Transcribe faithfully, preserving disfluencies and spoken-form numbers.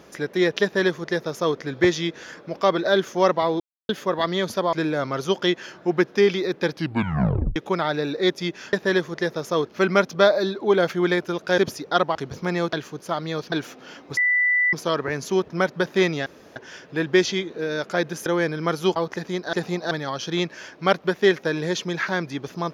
ثلاثة آلاف وثلاثة صوت للباجي مقابل ألف وأربعمئة وسبعة للمرزوقي، وبالتالي الترتيب يكون على الآتي: ثلاثة آلاف وثلاثة صوت في المرتبة الأولى في ولاية القادسي أربعة بثمانية ألف وتسعمئة وخمسة وأربعين صوت. المرتبة الثانية للباشي قايد السروان المرزوق ثلاثين ألف وثمانية وعشرين. المرتبة الثالثة للهاشمي الحامدي ب ثمانية